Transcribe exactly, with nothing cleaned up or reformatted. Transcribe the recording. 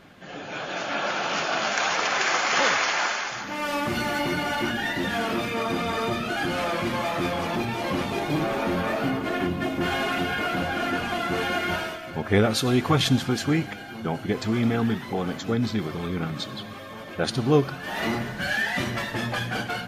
Okay, that's all your questions for this week. Don't forget to email me before next Wednesday with all your answers. Best of luck.